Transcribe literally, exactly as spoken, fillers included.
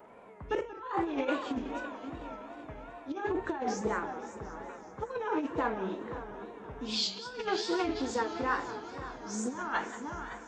Jabuka je zdrava, puno vitamina. I što još reći za kraj? Znaj,